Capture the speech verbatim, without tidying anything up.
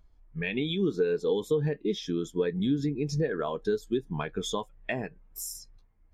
Many users also had issues when using Internet routers with Microsoft Ants.